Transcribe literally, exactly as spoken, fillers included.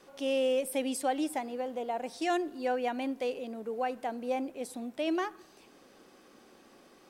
que se visualiza a nivel de la región y obviamente en Uruguay también es un tema.